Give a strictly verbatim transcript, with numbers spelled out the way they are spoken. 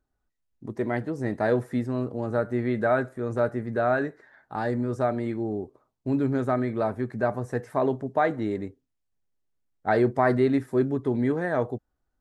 Botei mais de duzentos. Aí eu fiz uma- umas atividades, fiz umas atividades. Aí meus amigos, um dos meus amigos lá viu que dava certo e falou pro pai dele. Aí o pai dele foi e botou mil real.